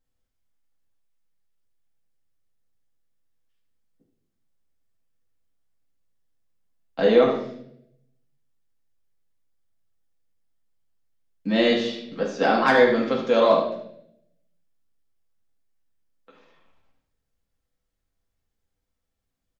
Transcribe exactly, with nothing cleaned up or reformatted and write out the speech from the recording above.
ايوه ماشي، بس اهم حاجه يكون في اختيارات.